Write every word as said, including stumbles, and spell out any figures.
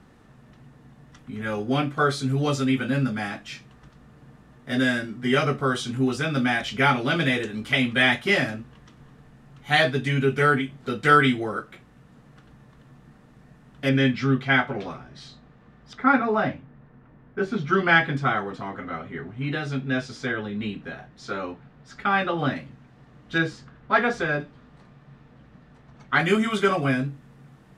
You know, one person who wasn't even in the match, and then the other person who was in the match got eliminated and came back in, had to do the dirty, the dirty work, and then Drew capitalized. It's kind of lame. This is Drew McIntyre we're talking about here. He doesn't necessarily need that. So, it's kind of lame. Just, like I said, I knew he was going to win.